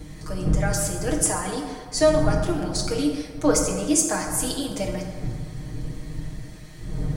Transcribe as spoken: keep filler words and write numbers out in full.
Con interossi dorsali sono quattro muscoli posti negli spazi intermezzali